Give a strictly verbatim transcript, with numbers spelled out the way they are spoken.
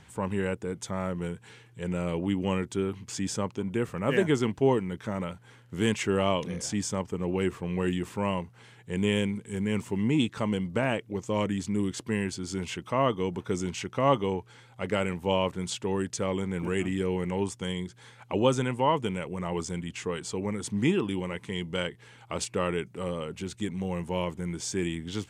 from here at that time, and and uh, we wanted to see something different. I yeah. think it's important to kind of venture out yeah. and see something away from where you're from. And then and then for me, coming back with all these new experiences in Chicago, because in Chicago I got involved in storytelling and radio and those things. I wasn't involved in that when I was in Detroit. So when it's immediately when I came back, I started uh, just getting more involved in the city. Just